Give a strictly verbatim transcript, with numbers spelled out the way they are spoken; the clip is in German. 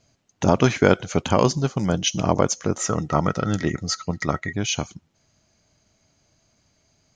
Dadurch werden für Tausende von Menschen Arbeitsplätze und damit eine Lebensgrundlage geschaffen.